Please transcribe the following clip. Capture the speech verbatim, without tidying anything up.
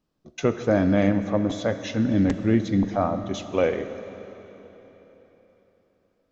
who took their name from a section in a greeting card display.